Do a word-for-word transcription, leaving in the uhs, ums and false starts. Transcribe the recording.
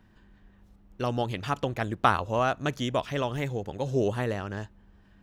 เรามองเห็นภาพตรงกันหรือเปล่าเพราะว่าเมื่อกี้บอกให้ร้องให้โฮผมก็โฮให้แล้วนะ